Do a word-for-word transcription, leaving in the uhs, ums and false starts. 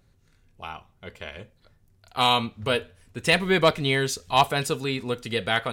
Wow. Okay. Um, but the Tampa Bay Buccaneers offensively look to get back on